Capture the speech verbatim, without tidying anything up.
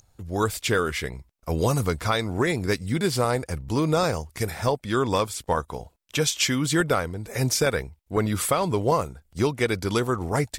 worth cherishing. A one-of-a-kind ring that you design at Blue Nile can help your love sparkle. Just choose your diamond and setting. When you found the one, you'll get it delivered right to